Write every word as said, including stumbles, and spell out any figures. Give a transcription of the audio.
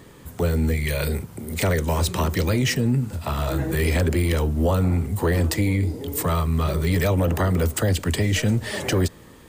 When the uh, county had lost population, uh, they had to be a one grantee from uh, the Illinois Department of Transportation to receive